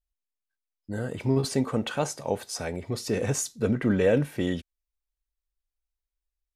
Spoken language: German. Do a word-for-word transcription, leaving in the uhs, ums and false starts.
Ne? Ich muss den Kontrast aufzeigen. Ich muss dir erst, damit du lernfähig